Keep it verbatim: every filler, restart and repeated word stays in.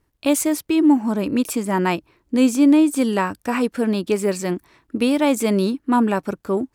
SSP महरै मिथिजानाय नैजिनै जिल्ला गाहायफोरनि गेजेरजों बे रायजोनि मामलाफोरखौ